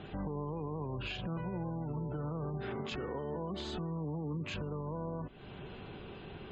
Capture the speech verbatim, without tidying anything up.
خوش نموندم چه آسون چرا